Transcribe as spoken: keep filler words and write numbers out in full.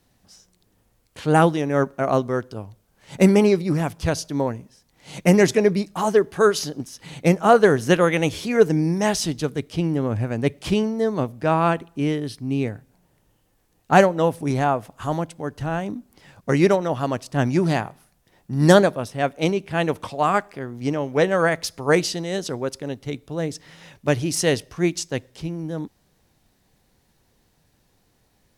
Claudia and Alberto. And many of you have testimonies. And there's going to be other persons and others that are going to hear the message of the kingdom of heaven. The kingdom of God is near. I don't know if we have how much more time, or you don't know how much time you have. None of us have any kind of clock or, you know, when our expiration is or what's going to take place. But he says, preach the kingdom.